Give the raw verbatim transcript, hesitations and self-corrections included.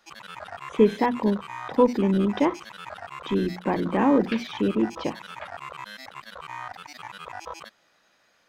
Sesako tro pleninta, ĝi baldaŭ disŝiriĝas.